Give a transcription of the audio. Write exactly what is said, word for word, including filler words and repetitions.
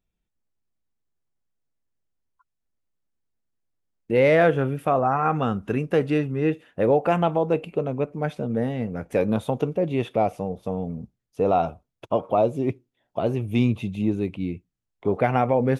É, eu já ouvi falar, mano, trinta dias mesmo. É igual o carnaval daqui que eu não aguento mais também. Não são trinta dias, claro, são, são, sei lá, quase, quase vinte dias aqui. Porque o carnaval mesmo